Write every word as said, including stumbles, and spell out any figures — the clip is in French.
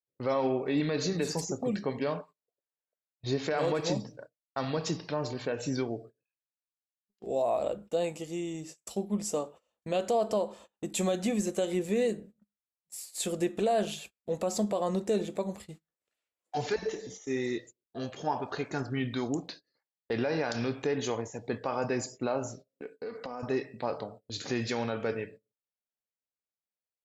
vingt euros. Et imagine, C'est l'essence, ça c'est coûte cool. combien? J'ai fait à Ouais, moitié de, dis-moi. à moitié de plein, je l'ai fait à six euros. Waouh, la dinguerie, c'est trop cool ça. Mais attends, attends. Et tu m'as dit vous êtes arrivé sur des plages en passant par un hôtel, j'ai pas compris. En fait, c'est, on prend à peu près quinze minutes de route. Et là, il y a un hôtel, genre, il s'appelle Paradise Place. Euh, Paradise, pardon, je te l'ai dit en albanais.